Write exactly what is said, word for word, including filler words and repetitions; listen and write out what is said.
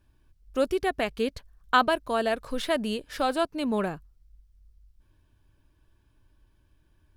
প্রতিটা প্যাকেট আবার কলার খোসা দিয়ে সযত্নে মোড়া।